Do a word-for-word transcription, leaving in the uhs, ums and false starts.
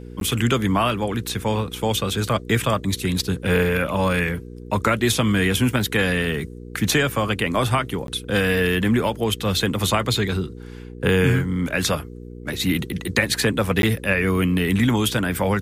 så lytter vi meget alvorligt til Forsvarets efterretningstjeneste, øh, og, øh, og gør det, som jeg synes, man skal kvittere for, at regeringen også har gjort, øh, nemlig opruster Center for Cybersikkerhed. Øh, mm. Altså, man kan sige, et, et dansk center for det er jo en, en lille modstander i forhold